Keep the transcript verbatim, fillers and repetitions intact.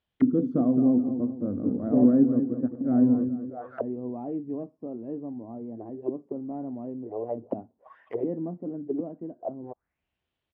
قصة أو موقف أكتر أو أو عايزة بتحكي عايزة. ايوه، هو عايز يوصل عظة معين، عايز يوصل معنى معين من الاوراق بتاعته. غير مثلا دلوقتي لا، هو